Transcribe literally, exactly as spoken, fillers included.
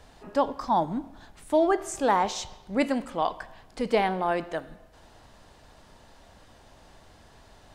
dot com forward slash rhythm clock to download them.